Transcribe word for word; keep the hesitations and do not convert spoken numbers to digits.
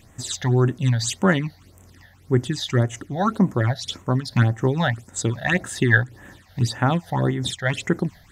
is stored in a spring, which is stretched or compressed from its natural length. So x here is how far you've stretched or compressed